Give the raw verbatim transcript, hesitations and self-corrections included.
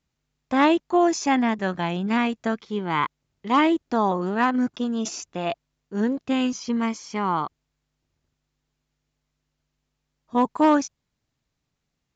対向車などがいないときは、ライトを上向きにして運転しましょう。歩行者